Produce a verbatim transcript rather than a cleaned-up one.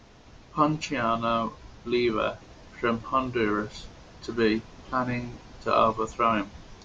Ponciano Leiva from Honduras to be planning to overthrow him.